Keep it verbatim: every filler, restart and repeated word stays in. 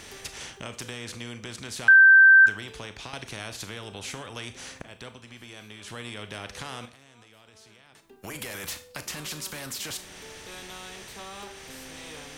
of today's Noon Business Hour. The replay podcast available shortly at W B B M news radio dot com and the Odyssey app. We get it. Attention spans just...